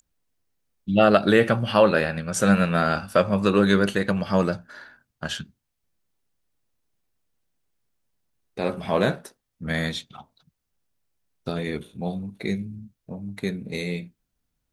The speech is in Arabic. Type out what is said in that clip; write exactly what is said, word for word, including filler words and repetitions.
لا لا، ليا كام محاولة يعني، مثلا انا فاهم هفضل اقول اجابات، ليا كام محاولة عشان. ثلاث محاولات. ماشي. طيب ممكن ممكن ايه؟